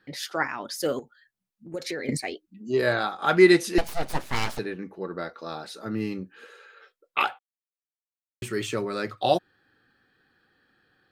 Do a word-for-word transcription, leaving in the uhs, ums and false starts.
Stroud. So what's your insight? Yeah. I mean, it's, it's such a fascinating quarterback class. I mean, I, this ratio where like all